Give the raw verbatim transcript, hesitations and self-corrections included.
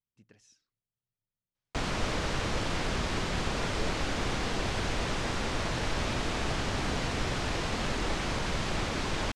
veintitrés.